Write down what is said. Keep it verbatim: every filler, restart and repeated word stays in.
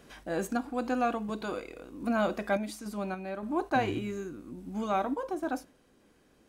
Знаходила роботу, вона така міжсезонна в неї робота, і була робота зараз.